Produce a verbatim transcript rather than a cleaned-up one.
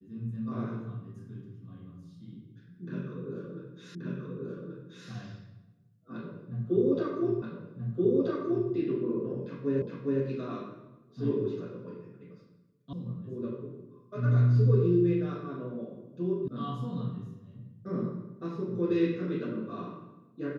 全然晩ごはい。飯で作る時もありますし。なるほどなるほど。なるほどなるほど。はい。あの、なんか、大凧あの、なんか大凧っていうところのたこやたこ焼きがすごいはい。美味しかった思い出あります。あ、そうなんですか。大凧。あ、へなんかすごいえ。有名な、あの、とああ、のそうなんですね。うん、あそこで食べたのが、や